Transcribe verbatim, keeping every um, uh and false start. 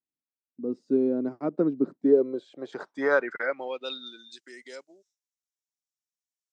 بس يعني حتى مش باختيار مش مش اختياري، فاهم؟ هو ده اللي الجي بي اي جابه.